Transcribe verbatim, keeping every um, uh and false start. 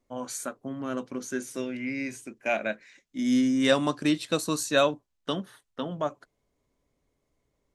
Nossa, como ela processou isso, cara. E é uma crítica social tão, tão bacana.